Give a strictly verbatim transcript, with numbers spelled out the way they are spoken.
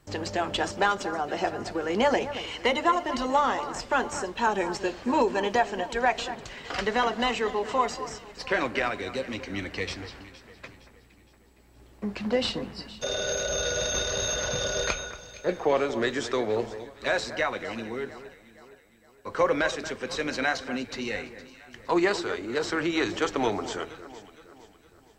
Systems don't just bounce around the heavens willy-nilly. They develop into lines, fronts, and patterns that move in a definite direction and develop measurable forces. It's Colonel Gallagher. Get me communications. And conditions. Headquarters, Major Stovall. Yes, it's Gallagher. Any word? We'll code a message to Fitzsimmons and ask for an E T A. Oh, yes, sir. Yes, sir, he is. Just a moment, sir.